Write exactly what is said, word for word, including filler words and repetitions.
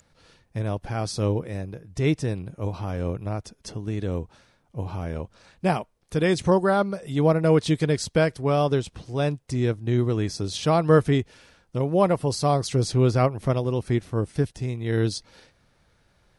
in El Paso and Dayton, Ohio, not Toledo, Ohio. Now, today's program, you want to know what you can expect? Well, there's plenty of new releases. Sean Murphy, the wonderful songstress who was out in front of Little Feat for fifteen years,